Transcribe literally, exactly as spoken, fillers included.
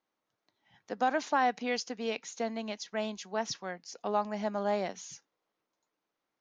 The butterfly appears to be extending its range westwards along the Himalayas.